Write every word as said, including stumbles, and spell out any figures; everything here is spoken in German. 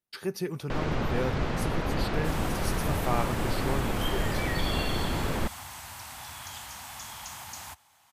Schritte unternommen werden, um sicherzustellen, dass dieses Verfahren beschleunigt wird.